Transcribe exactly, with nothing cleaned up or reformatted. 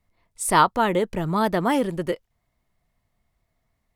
சாப்பாடு பிரமாதமா இருந்தது.